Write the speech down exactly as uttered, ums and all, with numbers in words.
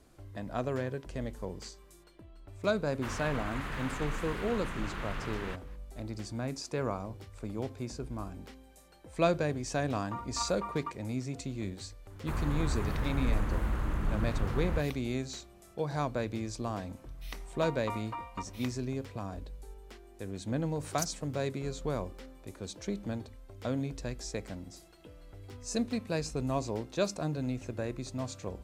and other added chemicals. Flow Baby Saline can fulfill all of these criteria, and it is made sterile for your peace of mind. Flow Baby Saline is so quick and easy to use, you can use it at any angle, no matter where baby is or how baby is lying. Flow Baby is easily applied. There is minimal fuss from baby as well, because treatment only takes seconds. Simply place the nozzle just underneath the baby's nostril